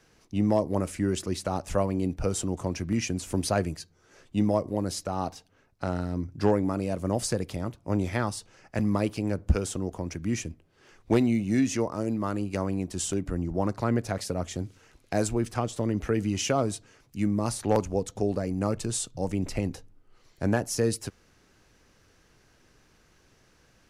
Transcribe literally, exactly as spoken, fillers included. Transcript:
You might want to furiously start throwing in personal contributions from savings. You might want to start um, drawing money out of an offset account on your house and making a personal contribution. When you use your own money going into super and you want to claim a tax deduction, as we've touched on in previous shows, you must lodge what's called a notice of intent. And that says to